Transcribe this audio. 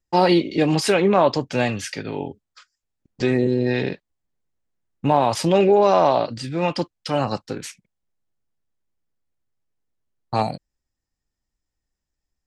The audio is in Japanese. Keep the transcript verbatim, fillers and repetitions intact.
あ、いいや、もちろん今は取ってないんですけど、で、まあ、その後は自分は取、取らなかったですね。はい。